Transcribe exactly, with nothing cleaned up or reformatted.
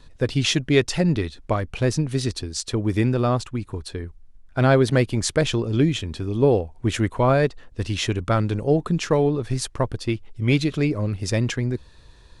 that he should be attended by pleasant visitors till within the last week or two, and I was making special allusion to the law, which required that he should abandon all control of his property immediately on his entering the